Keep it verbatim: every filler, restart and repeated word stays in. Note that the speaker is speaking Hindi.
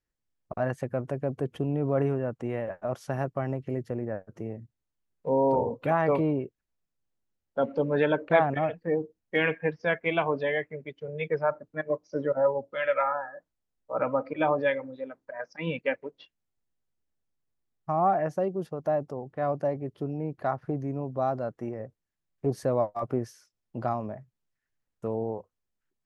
और ऐसे करते करते चुन्नी बड़ी हो जाती है और शहर पढ़ने के लिए चली जाती है। ओ, तो तब क्या है तो कि तब तो मुझे लगता है क्या है ना। पेड़ फिर पेड़ फिर से अकेला हो जाएगा, क्योंकि चुन्नी के साथ इतने वक्त से जो है वो पेड़ रहा है, और अब अकेला हो जाएगा। मुझे लगता है ऐसा ही है क्या कुछ। हाँ, ऐसा ही कुछ होता है। तो क्या होता है कि चुन्नी काफी दिनों बाद आती है फिर से वापिस गांव में। तो